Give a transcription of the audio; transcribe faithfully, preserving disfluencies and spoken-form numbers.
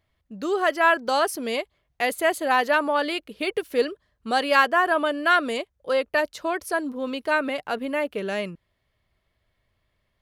दू हजार दस मे एस.एस. राजामौलीक हिट फिल्म मर्यादा रमन्नामे ओ एकटा छोट सन भूमिकामे अभिनय कयलनि।